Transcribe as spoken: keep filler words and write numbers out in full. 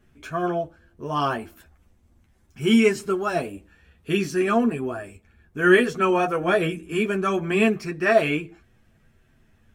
eternal life. He is the way. He's the only way. There is no other way, even though men today